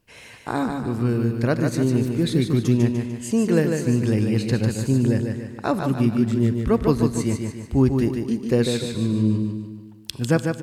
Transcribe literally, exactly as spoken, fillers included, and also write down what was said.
A w, tradycyjnie w pierwszej godzinie single, single i jeszcze raz single, a w drugiej godzinie propozycje, płyty i też mm, za